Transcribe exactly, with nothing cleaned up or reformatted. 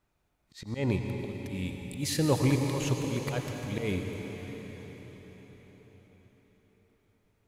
Σημαίνει ότι ή σε ενοχλεί τόσο πολύ κάτι που λέει